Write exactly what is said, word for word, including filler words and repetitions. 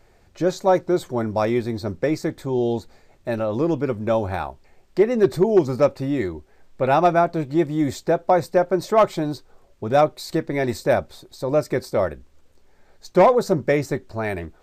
just like this one, by using some basic tools and a little bit of know-how. Getting the tools is up to you, but I'm about to give you step-by-step instructions without skipping any steps, so let's get started. Start with some basic planning.